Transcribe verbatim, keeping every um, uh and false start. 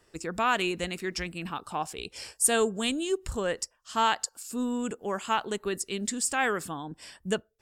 with your body than if you're drinking hot coffee. So when you put hot food or hot liquids into styrofoam, the